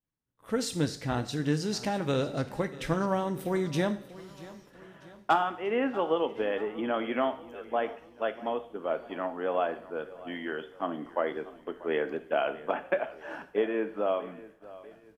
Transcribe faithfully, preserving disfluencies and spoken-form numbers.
Christmas concert. Is this kind of a, a quick turnaround for you, Jim? Um, it is a little bit. You know, you don't, like like most of us, you don't realize that New Year is coming quite as quickly as it does. But it is, um,